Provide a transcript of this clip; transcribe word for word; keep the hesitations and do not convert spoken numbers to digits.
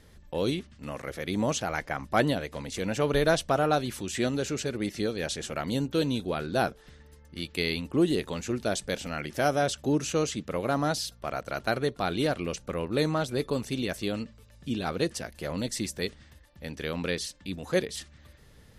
Hoy nos referimos a la campaña de Comisiones Obreras para la difusión de su servicio de asesoramiento en igualdad y que incluye consultas personalizadas, cursos y programas para tratar de paliar los problemas de conciliación y la brecha que aún existe entre hombres y mujeres.